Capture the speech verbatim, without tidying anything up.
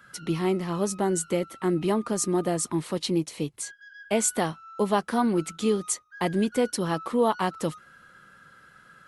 behind her husband's death and Bianca's mother's unfortunate fate. Esther, overcome with guilt, admitted to her cruel act of